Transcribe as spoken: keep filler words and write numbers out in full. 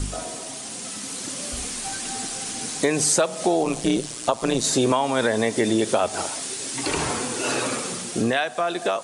इन सबको उनकी अपनी सीमाओं में रहने के लिए कहा था। न्यायपालिका